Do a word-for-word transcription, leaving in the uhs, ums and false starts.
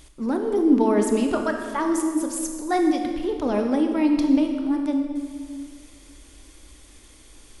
London bores me, but what thousands of splendid people are laboring to make London